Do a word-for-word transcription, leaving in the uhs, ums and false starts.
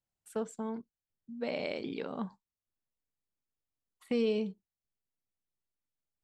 Esos son bellos. Sí,